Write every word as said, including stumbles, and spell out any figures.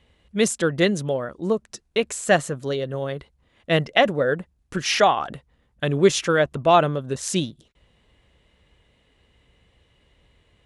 Mister Dinsmore looked excessively annoyed, and Edward pshawed and wished her at the bottom of the sea.